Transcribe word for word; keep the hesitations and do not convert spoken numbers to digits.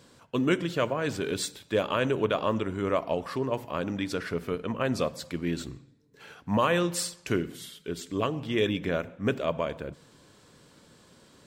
Und möglicherweise ist der eine oder andere Hörer auch schon auf einem dieser Schiffe im Einsatz gewesen. Miles Toews ist langjähriger Mitarbeiter